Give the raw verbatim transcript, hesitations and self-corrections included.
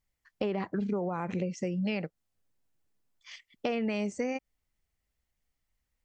era robarle ese dinero. En ese